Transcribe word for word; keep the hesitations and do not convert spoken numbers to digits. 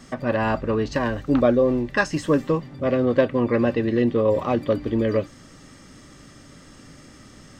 para aprovechar un balón casi suelto para anotar con remate violento alto al primer balón.